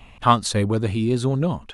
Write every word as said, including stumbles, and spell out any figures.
Can't say whether he is or not.